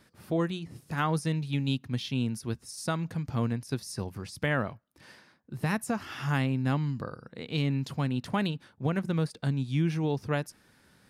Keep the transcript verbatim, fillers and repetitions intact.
forty thousand unique machines with some components of Silver Sparrow. That's a high number. In twenty twenty, one of the most unusual threats